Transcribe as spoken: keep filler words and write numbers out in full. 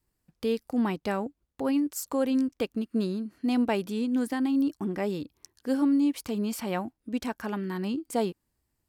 तेकुमाइटाव point स्क'रिं टेकनिकनि नेमबायदि नुजानायनि अनगायै गोहोमनि फिथायनि सायाव बिथा खालामनानै जायो।